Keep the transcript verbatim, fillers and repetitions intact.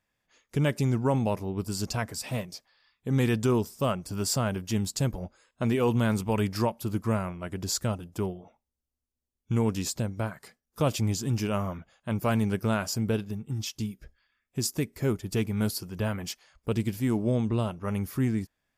Connecting the rum bottle with his attacker's head, it made a dull thud to the side of Jim's temple, and the old man's body dropped to the ground like a discarded doll. Norgie stepped back, clutching his injured arm, and finding the glass embedded an inch deep. His thick coat had taken most of the damage, but he could feel warm blood running freely